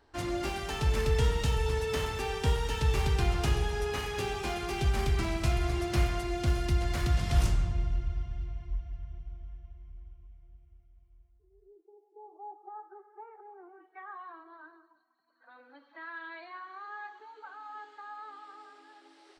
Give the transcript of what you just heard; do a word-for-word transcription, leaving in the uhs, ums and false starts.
हम साया